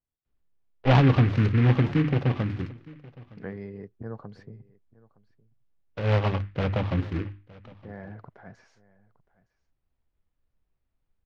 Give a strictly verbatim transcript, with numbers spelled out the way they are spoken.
واحد وخمسين، اتنين وخمسين، تلاتة وخمسين. إيه، اتنين وخمسين. آه غلط، تلاتة وخمسين. يا كنت حاسس.